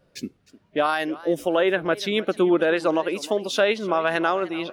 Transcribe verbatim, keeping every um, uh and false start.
Ja, en onvolledig met Siepentour, daar is dan nog iets van te zeggen, maar we hebben nou die